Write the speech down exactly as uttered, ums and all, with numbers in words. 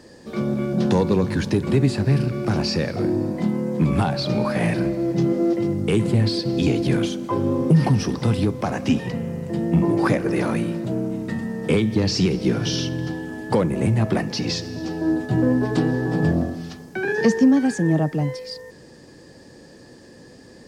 Todo lo que usted debe saber para ser más mujer. Ellas y ellos. Un consultorio para ti, mujer de hoy. Ellas y ellos. Con Elena Planchis. Estimada señora Planchis,